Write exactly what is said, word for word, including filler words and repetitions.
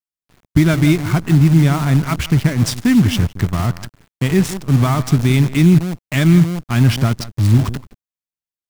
Bela B. hat in diesem Jahr einen Abstecher ins Filmgeschäft gewagt. Er ist und war zu sehen in M, eine Stadt sucht